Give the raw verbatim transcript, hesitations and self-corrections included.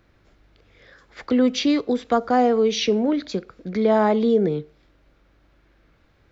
включи успокаивающий мультик для алины